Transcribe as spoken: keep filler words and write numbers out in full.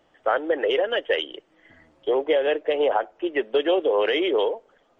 स्थान में नहीं रहना चाहिए, क्योंकि अगर कहीं हक की जद्दोजहद हो रही हो